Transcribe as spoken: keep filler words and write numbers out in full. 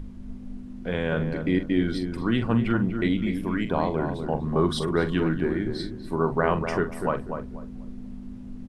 and it is three hundred eighty-three dollars on most regular days for a round-trip flight.